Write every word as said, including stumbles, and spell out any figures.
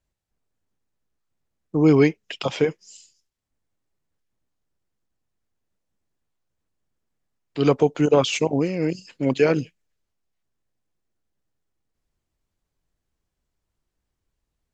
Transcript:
Oui, oui, tout à fait. De la population, oui, oui, mondiale.